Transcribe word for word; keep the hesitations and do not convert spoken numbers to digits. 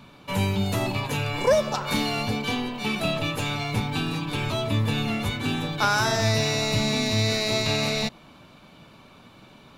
Rumba. I